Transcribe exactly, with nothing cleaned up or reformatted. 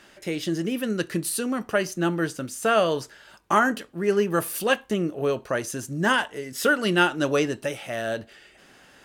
expectations and even the consumer price numbers themselves aren't really reflecting oil prices, not certainly not in the way that they had